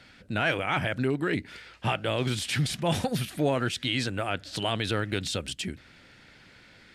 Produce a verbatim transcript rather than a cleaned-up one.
No, I happen to agree. Hot dogs is too small for water skis, and salamis are a good substitute.